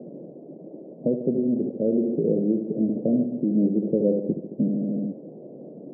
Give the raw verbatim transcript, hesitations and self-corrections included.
Außerdem beteiligte er sich am Kampf gegen Separatisten.